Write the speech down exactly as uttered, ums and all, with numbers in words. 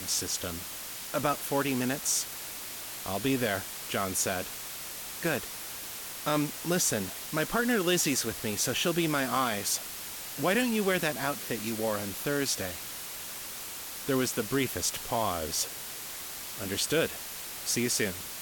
system. About forty minutes. I'll be there, John said. Good. Um, listen, my partner Lizzie's with me, so she'll be my eyes. Why don't you wear that outfit you wore on Thursday? There was the briefest pause. Understood. See you soon.